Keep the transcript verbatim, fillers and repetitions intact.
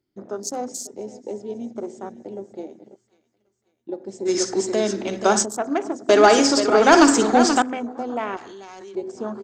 Entonces, es es bien interesante lo que lo que se discute en en todas esas mesas, pero hay esos programas y justamente la la dirección